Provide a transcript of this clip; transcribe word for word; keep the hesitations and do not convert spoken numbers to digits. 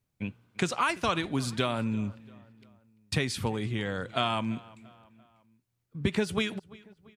because I thought it was done tastefully here. Um, because we